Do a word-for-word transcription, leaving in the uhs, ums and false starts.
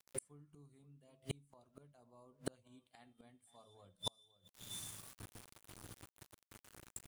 grateful to him that he forgot about the heat and went forward.